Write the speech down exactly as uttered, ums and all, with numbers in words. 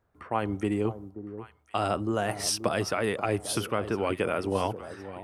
Prime Video, uh, less, but I, I, I subscribe to it, well, I get that as well.